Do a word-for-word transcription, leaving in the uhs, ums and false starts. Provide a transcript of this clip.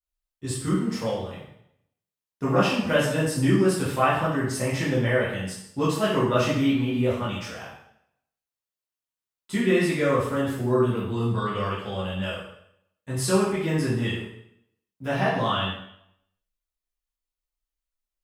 Is Putin trolling? The Russian president's new list of five hundred sanctioned Americans looks like a Russiagate media honey trap. Two days ago, a friend forwarded a Bloomberg article in a note, and so it begins anew. The headline,